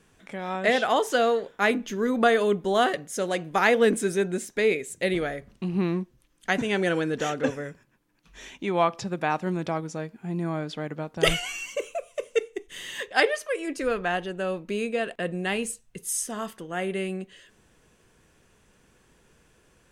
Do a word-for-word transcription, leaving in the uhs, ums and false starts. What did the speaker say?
Gosh. And also, I drew my own blood. So, like, violence is in the space. Anyway, mm-hmm. I think I'm going to win the dog over. You walked to the bathroom. The dog was like, I knew I was right about that. I just want you to imagine, though, being at a nice, it's soft lighting.